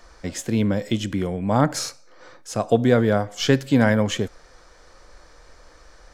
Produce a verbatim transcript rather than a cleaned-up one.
ich streame há bé ó Max sa objavia všetky najnovšie